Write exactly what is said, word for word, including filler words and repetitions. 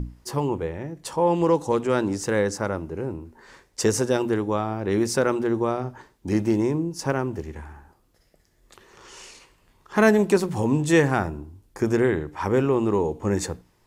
성읍에 처음으로 거주한 이스라엘 사람들은 제사장들과 레위 사람들과 느디님 사람들이라. 하나님께서 범죄한 그들을 바벨론으로 보내셨,